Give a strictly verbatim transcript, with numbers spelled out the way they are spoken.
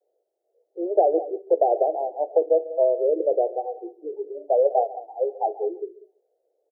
این روشی است که بعداً آنها خود را عاقل و در مهندسی علوم برای برنامه‌های طراحی بگیرند.